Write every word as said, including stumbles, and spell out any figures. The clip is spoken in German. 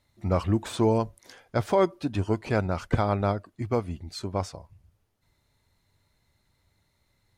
Nach Luxor erfolgte die Rückkehr nach Karnak überwiegend zu Wasser.